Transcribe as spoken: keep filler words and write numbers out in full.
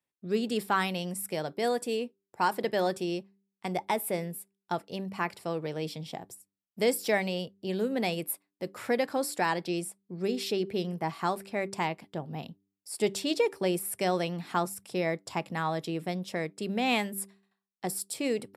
redefining scalability, profitability, and the essence of impactful relationships. This journey illuminates the critical strategies reshaping the healthcare tech domain. Strategically scaling healthcare technology venture demands astute